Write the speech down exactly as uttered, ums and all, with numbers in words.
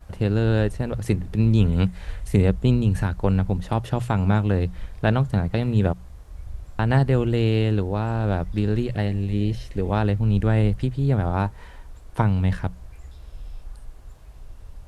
เทเลอร์เช่นแบบศิลปินหญิงศิลปินหญิงสากลนะผมชอบชอบฟังมากเลยและนอกจากนั้นก็ยังมีแบบลานาเดลเรย์หรือว่าแบบบิลลี่ไอลิชหรือว่าอะไรพวกนี้ด้วยพี่ๆยังแบบว่าฟังไหมครับ